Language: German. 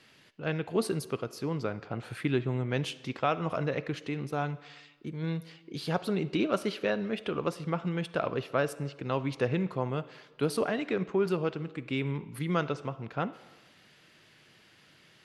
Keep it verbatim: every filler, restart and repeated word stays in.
eine große Inspiration sein kann für viele junge Menschen, die gerade noch an der Ecke stehen und sagen: „Hm, ich habe so 'ne Idee, was ich werden möchte oder was ich machen möchte, aber ich weiß nicht genau, wie ich da hinkomme.“ Du hast so einige Impulse heute mitgegeben, wie man das machen kann.